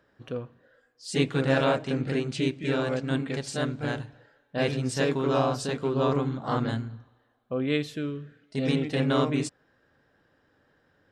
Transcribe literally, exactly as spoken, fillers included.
sicut erat in principio et nunc et semper, et in saecula saeculorum. Amen. O Iesu, dimitte nobis